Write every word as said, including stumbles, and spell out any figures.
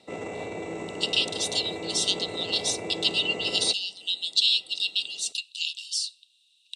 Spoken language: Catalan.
Aquest estava emplaçat a Moles i tenia l'obligació de donar menjar i acollir-hi als captaires.